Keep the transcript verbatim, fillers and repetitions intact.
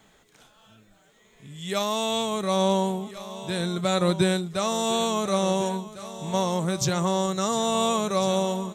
یارا دلبر و دلدارا ماه جهانارا